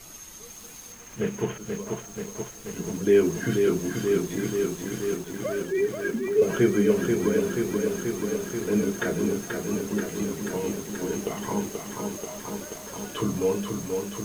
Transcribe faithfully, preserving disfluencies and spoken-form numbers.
Mais pour ce mais pour ce mais pour ce je voulais au voulais au voulais au voulais au voulais au voulais en réveillant réveillant réveillant réveillant le cadeau le cadeau le cadeau les parents parents parents tout le monde tout le monde tout